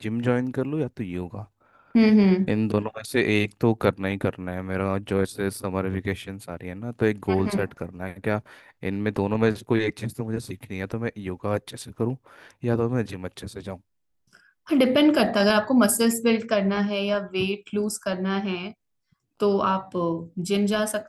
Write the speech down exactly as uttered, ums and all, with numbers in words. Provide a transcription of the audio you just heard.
Gym join कर लूँ या तो योगा। हम्म हम्म इन दोनों में से एक तो करना ही करना है मेरा। जो ऐसे समर वेकेशन आ रही है ना, तो एक गोल हम्म सेट करना है क्या, इनमें दोनों में से कोई एक चीज़ तो मुझे सीखनी है। तो मैं योगा अच्छे से करूँ या तो मैं जिम अच्छे से जाऊँ। हाँ, डिपेंड करता है। अगर आपको मसल्स बिल्ड करना है या वेट लूज करना है तो आप जिम जा सकते